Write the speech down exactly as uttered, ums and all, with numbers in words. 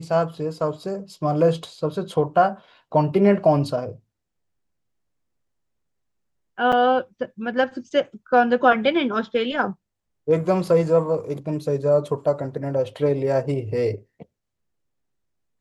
हिसाब से सबसे स्मॉलेस्ट, सबसे छोटा कॉन्टिनेंट कौन सा है? अ, स- मतलब सबसे कौन सा कॉन्टिनेंट? ऑस्ट्रेलिया। एकदम सही जवाब, एकदम सही जवाब, छोटा कॉन्टिनेंट ऑस्ट्रेलिया ही है।